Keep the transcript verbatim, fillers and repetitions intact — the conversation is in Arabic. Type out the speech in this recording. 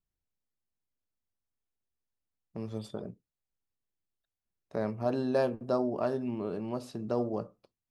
مسلسل. تمام، هل اللاعب دو هل الم- الممثل دوت